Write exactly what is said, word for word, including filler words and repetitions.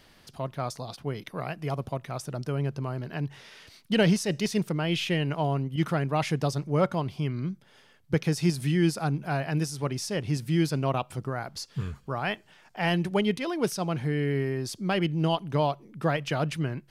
podcast last week, right? The other podcast that I'm doing at the moment. And, you know, he said disinformation on Ukraine, Russia doesn't work on him because his views are, uh, and this is what he said, his views are not up for grabs, mm. right? And when you're dealing with someone who's maybe not got great judgment,